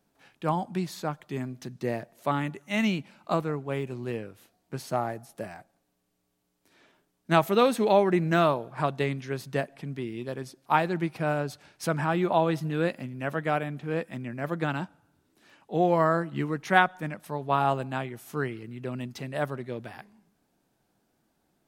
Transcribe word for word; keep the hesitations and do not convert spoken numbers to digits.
Don't be sucked into debt. Find any other way to live besides that. Now, for those who already know how dangerous debt can be, that is either because somehow you always knew it and you never got into it and you're never gonna, or you were trapped in it for a while and now you're free and you don't intend ever to go back.